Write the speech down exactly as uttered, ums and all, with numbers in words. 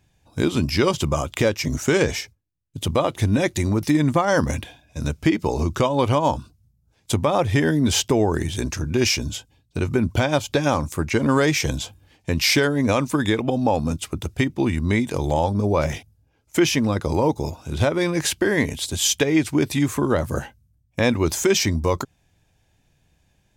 isn't just about catching fish. It's about connecting with the environment and the people who call it home. It's about hearing the stories and traditions that have been passed down for generations and sharing unforgettable moments with the people you meet along the way. Fishing like a local is having an experience that stays with you forever. And with FishingBooker,